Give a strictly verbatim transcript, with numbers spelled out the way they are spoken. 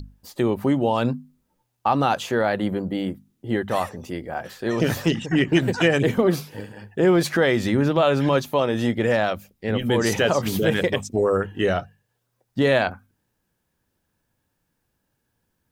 Stu, if we won, I'm not sure I'd even be here talking to you guys. It was, it was, it was crazy. It was about as much fun as you could have in You've a forty hour span. Before, yeah, yeah.